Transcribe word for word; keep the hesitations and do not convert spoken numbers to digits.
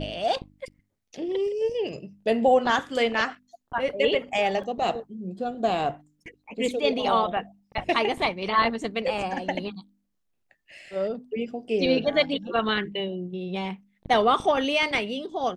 อืมเป็นโบนัสเลยนะได้ได้เป็นแอร์แล้วก็แบบเครื่องแบบคริสเตียนดีออร์แบบแบบใครก็ใส่ไม่ได้เพราะฉันเป็นแอร์อย่างเงี้ยเออพี่เขาเก่งชีวิตก็จะดีประมาณนึงอย่างเงี้ยแต่ว่าโคเรียนน่ะยิ่งโหด